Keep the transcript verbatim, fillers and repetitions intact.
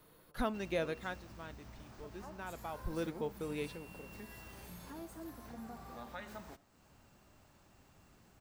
come together, conscious-minded people. This is not about political affiliation.